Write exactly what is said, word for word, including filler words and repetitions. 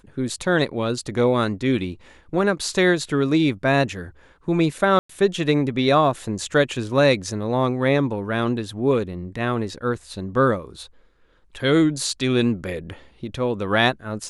whose turn it was to go on duty, went upstairs to relieve Badger, whom he found fidgeting to be off and stretch his legs in a long ramble round his wood and down his earths and burrows. "Toad's still in bed," he told the rat outside